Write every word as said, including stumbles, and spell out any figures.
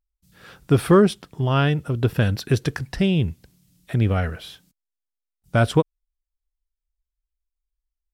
The first line of defense is to contain any virus. That's what